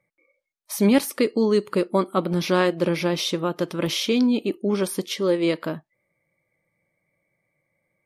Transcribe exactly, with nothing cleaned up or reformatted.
С мерзкой улыбкой он обнажает дрожащего от отвращения и ужаса человека.